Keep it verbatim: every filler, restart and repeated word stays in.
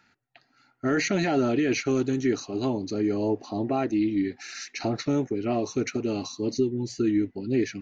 而剩下的列车根据合同则由庞巴迪与长春轨道客车的合资公司于国内生